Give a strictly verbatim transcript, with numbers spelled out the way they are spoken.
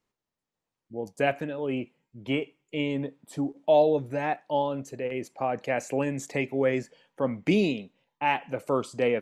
We'll definitely get into all of that on today's podcast. Lynn's takeaways from being at the first day of